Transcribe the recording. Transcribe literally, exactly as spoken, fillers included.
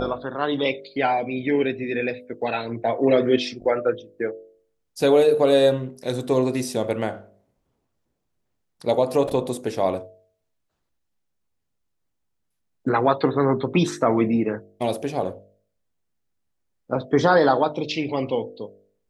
la Ferrari vecchia migliore ti direi l'F quaranta, una duecentocinquanta G T O. Sai quale, quale è sottovalutatissima per me? La quattrocentottantotto speciale. La quattrocentottantotto pista vuoi dire? No, la speciale. La speciale è la quattrocentocinquantotto.